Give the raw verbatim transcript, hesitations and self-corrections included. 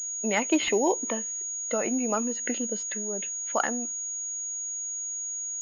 merke ich schon, dass da irgendwie manchmal so ein bisschen was tut. Vor allem